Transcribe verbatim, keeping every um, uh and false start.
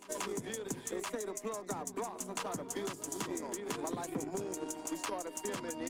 They say the plug got blocks, I'm trying to build some shit. My life a movie, we started filming,